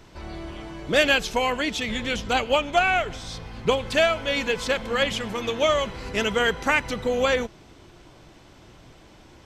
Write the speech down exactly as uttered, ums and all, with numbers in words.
Man, that's far-reaching. You just, that one verse. Don't tell me that separation from the world in a very practical way